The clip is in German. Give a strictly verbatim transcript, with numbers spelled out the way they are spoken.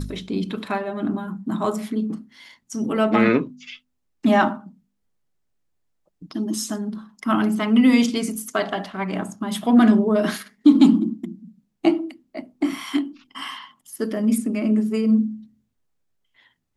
Das verstehe ich total, wenn man immer nach Hause fliegt zum Urlaub machen. Mhm. Ja, dann ist dann, kann man auch nicht sagen, nö, ich lese jetzt zwei, drei Tage erstmal. Ich brauche meine Ruhe. Das wird dann nicht so gern gesehen.